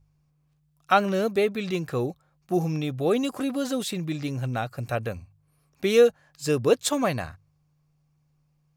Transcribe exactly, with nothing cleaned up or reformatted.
आंनो बे बिल्दिंखौ बुहुमनि बयनिख्रुइबो जौसिन बिल्दिं होन्ना खोन्थादों। बेयो जोबोद समायना!